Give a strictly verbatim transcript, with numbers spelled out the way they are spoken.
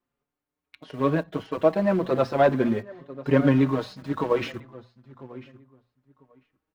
Su, su Tottenhamu tada savaitgalį Premier lygos dvikova išvyko.